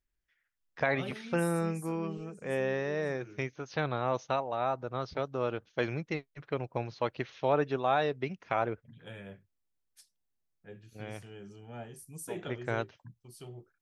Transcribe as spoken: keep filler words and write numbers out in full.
Carne de Olha isso, isso frango, mesmo, isso é mesmo. sensacional, salada, nossa, eu adoro. Faz muito tempo que eu não como, só que fora de lá é bem caro, É, é difícil é mesmo, mas não sei, talvez eu, complicado. o seu.